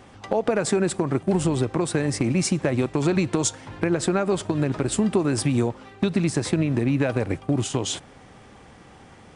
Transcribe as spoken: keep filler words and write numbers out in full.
operaciones con recursos de procedencia ilícita y otros delitos relacionados con el presunto desvío y utilización indebida de recursos.